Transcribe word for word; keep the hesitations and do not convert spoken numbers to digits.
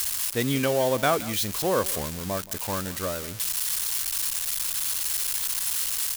"Then you know all about using chloroform," remarked the coroner dryly.